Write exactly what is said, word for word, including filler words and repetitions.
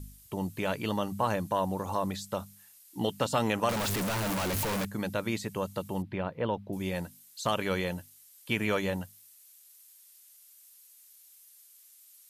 tuntia ilman pahempaa murhaamista, mutta sangen varmasti vähän vaille kolmekymmentäviisituhatta tuntia elokuvien, sarjojen, kirjojen,